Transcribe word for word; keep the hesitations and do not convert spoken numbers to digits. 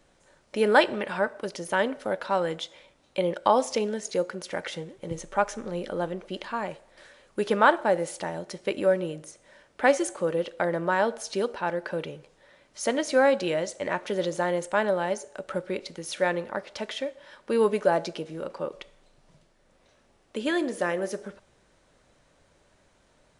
The Enlightenment harp was designed for a college in an all-stainless steel construction and is approximately eleven feet high. We can modify this style to fit your needs. Prices quoted are in a mild steel powder coating. Send us your ideas, and after the design is finalized, appropriate to the surrounding architecture, we will be glad to give you a quote. The Healing design was a proposal